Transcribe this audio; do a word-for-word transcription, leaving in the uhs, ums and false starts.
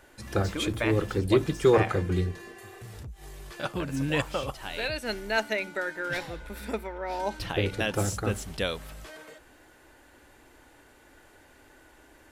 Так, четверка. Где пятерка, блин? Oh no. That is a nothing burger of a, of a roll. Tight. That's, that's dope.